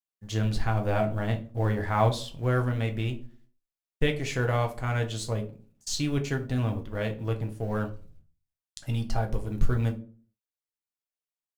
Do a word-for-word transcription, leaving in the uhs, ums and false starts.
gyms have that, right? Or your house, wherever it may be. Take your shirt off, kind of just like see what you're dealing with, right? Looking for any type of improvement